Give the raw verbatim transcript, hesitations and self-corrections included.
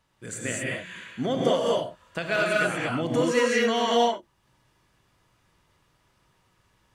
ですね、元宝塚元ジェジの